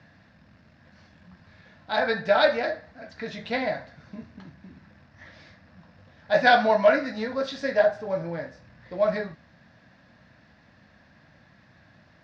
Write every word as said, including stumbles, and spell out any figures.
I haven't died yet. That's because you can't. I have more money than you. Let's just say that's the one who wins. The one who